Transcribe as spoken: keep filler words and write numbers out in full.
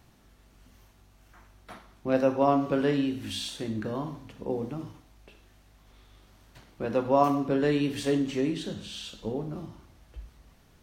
whether one believes in God or not, whether one believes in Jesus or not.